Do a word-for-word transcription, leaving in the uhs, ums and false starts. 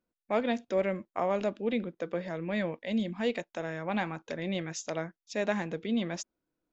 Magnettorm avaldab uuringute põhjal mõju enim haigetele ja vanematele inimestele, see tähendab inimestele,